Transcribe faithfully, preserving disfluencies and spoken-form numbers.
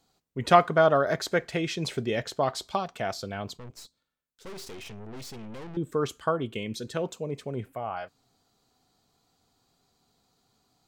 We talk about our expectations for the Xbox podcast announcements, PlayStation releasing no new first-party games until twenty twenty-five,